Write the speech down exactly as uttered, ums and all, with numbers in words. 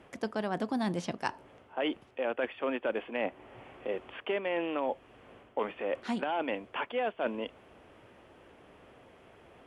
くところはどこなんでしょうか。はい、えー、私本日はですね、えー、つけ麺のお店、はい、ラーメン竹屋さんに